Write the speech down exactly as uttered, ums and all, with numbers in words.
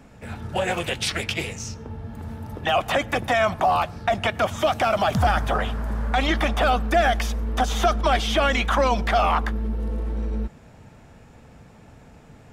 Whatever the trick is. Now take the damn bot and get the fuck out of my factory. And you can tell Dex to suck my shiny chrome cock.